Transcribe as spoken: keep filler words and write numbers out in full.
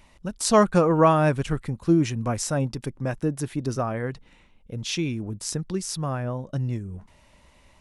Let Sarka arrive at her conclusion by scientific methods if he desired, and she would simply smile anew.